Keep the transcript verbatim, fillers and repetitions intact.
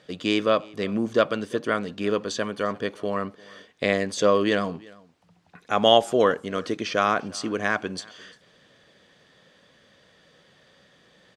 They gave up. They moved up in the fifth round. They gave up a seventh round pick for him. And so, you know, I'm all for it. You know, take a shot and see what happens.